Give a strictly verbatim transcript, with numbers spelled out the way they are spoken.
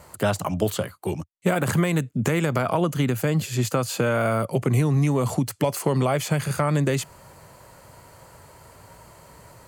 juist aan bod zijn gekomen. Ja, de gemene delen bij alle drie de ventures is dat ze op een heel nieuw en goed platform live zijn gegaan in deze